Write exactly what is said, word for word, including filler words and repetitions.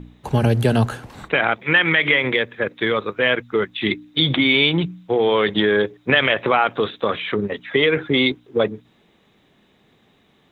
maradjanak. Tehát nem megengedhető az az erkölcsi igény, hogy nemet változtasson egy férfi, vagy